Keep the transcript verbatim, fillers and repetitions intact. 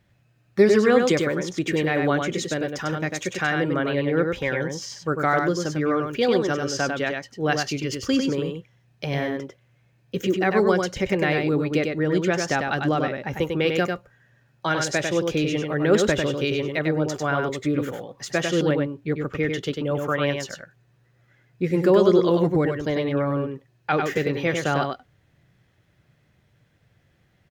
There's a real difference between I want you to spend a ton of extra time and money on your appearance, regardless of your own feelings on the subject, lest you displease me, and if you ever want to pick a night where we get really dressed up, I'd love it. I think makeup on a special occasion or no special occasion every once in a while looks beautiful, especially when you're prepared to take no for an answer. You can go a little overboard in planning your own outfit and hairstyle